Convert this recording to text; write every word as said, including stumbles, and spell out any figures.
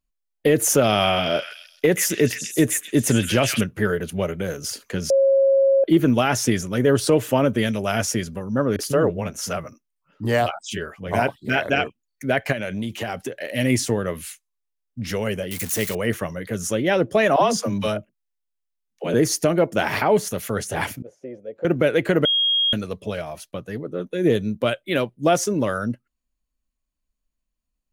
It's uh, it's it's it's it's an adjustment period, is what it is. Because even last season, like they were so fun at the end of last season, but remember they started one and seven. Yeah, last year, like oh, that yeah, that that that kind of kneecapped any sort of joy that you could take away from it, because it's like, yeah, they're playing awesome, but boy, they stunk up the house the first half of the season. They could have been they could have been into the playoffs, but they they didn't. But you know, lesson learned.